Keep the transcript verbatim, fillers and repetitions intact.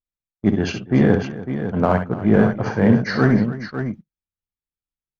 He disappeared, and I could hear a faint shriek.